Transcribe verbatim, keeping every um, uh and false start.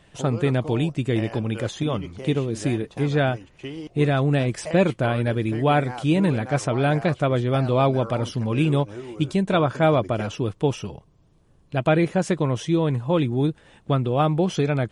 su antena política y de comunicación. Quiero decir, ella era una experta en averiguar quién en la Casa Blanca estaba llevando agua para su molino y quién trabajaba para su esposo. La pareja se conoció en Hollywood cuando ambos eran actores